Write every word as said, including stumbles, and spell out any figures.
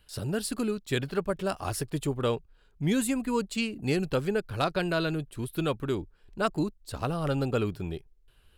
సందర్శకులు చరిత్ర పట్ల ఆసక్తి చూపడం, మ్యూజియంకి వచ్చి నేను తవ్విన కళాఖండాలను చూస్తున్నప్పుడు నాకు చాలా ఆనందం కలుగుతుంది.